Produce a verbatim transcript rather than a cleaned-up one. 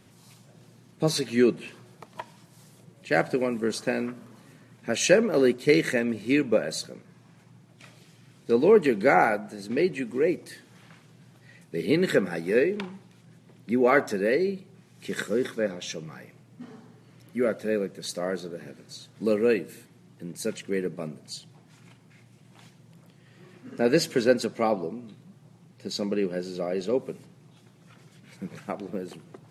Pasuk Yud, chapter one, verse ten. Hashem Elokeichem hirba eschem. The Lord your God has made you great. Vehinchem hayom, you are today kichochvei hashamayim. You are today like the stars of the heavens. L'roiv, in such great abundance. Now this presents a problem to somebody who has his eyes open. The problem is,